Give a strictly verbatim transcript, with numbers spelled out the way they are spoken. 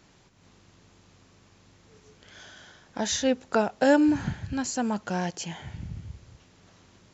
ошибка м на самокате